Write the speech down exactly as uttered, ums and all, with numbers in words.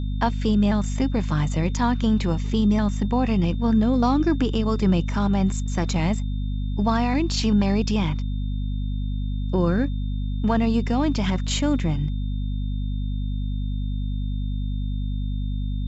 A female supervisor talking to a female subordinate will no longer be able to make comments such as, "Why aren't you married yet?" or, "When are you going to have children?"